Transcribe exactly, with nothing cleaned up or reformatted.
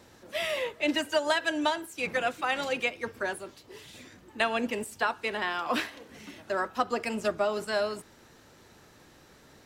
In just eleven months, you're gonna finally get your present. No one can stop you now. The Republicans are bozos.